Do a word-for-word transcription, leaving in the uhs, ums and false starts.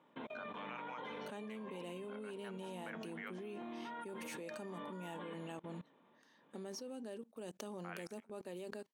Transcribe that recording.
kandi embeera y'obwire neeyadde diguri y'obucweka makumi abiri na buna. Amazooba galikurataho nigaza kuba gari aga